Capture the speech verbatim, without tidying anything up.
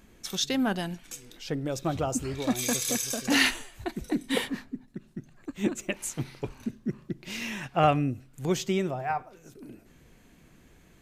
Wo stehen wir denn? Schenk mir erstmal ein Glas Lego ein. Das Jetzt zum ähm, wo stehen wir? Ja,